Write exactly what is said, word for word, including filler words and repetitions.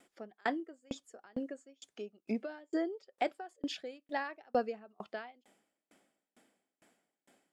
von Angesicht zu Angesicht gegenüber sind, etwas in Schräglage, aber wir haben auch da